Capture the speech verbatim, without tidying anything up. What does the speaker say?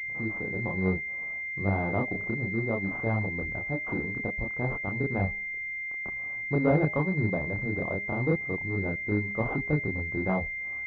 chia sẻ đến mọi người. Và đó cũng chính là lý do vì sao mà mình đã phát triển cái tập podcast tám bếp này. Mình nói là có rất nhiều bạn đã theo dõi tám bếp và cũng như là team có feedback từ mình từ đầu.